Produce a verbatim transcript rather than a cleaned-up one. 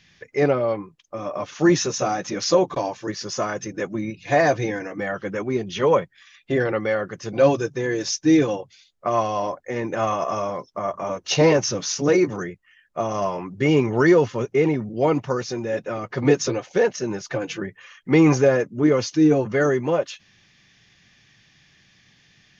in a, a free society, a so-called free society that we have here in America, that we enjoy here in America, to know that there is still uh, an, uh, uh, a chance of slavery um, being real for any one person that uh, commits an offense in this country, means that we are still very much